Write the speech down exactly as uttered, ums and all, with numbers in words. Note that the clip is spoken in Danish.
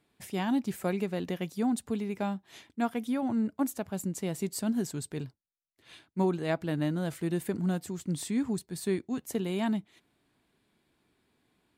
fjerne de folkevalgte regionspolitikere, når regionen onsdag præsenterer sit sundhedsudspil. Målet er blandt andet at flytte fem hundrede tusind sygehusbesøg ud til lægerne,